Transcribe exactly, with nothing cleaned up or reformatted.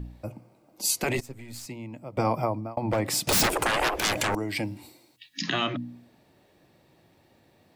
studies have you seen about how mountain bikes specifically impact erosion? Um,